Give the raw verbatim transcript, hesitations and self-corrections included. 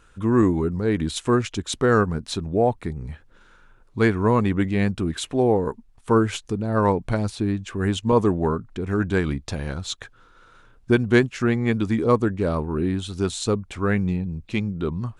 grew and made his first experiments in walking. Later on he began to explore, first the narrow passage where his mother worked at her daily task, then venturing into the other galleries of this subterranean kingdom,